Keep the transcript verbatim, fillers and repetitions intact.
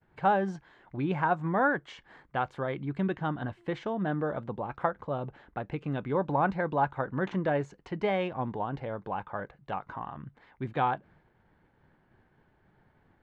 Because we have merch. That's right, you can become an official member of the Blackheart Club by picking up your Blonde Hair Blackheart merchandise today on blonde hair blackheart dot com. We've got